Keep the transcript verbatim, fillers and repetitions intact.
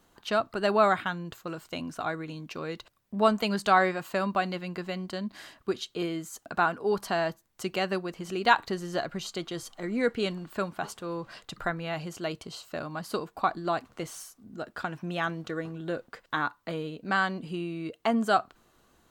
up, but there were a handful of things that I really enjoyed. One thing was Diary of a Film by Niven Govinden, which is about an auteur together with his lead actors is at a prestigious a European film festival to premiere his latest film. I sort of quite like this like, kind of meandering look at a man who ends up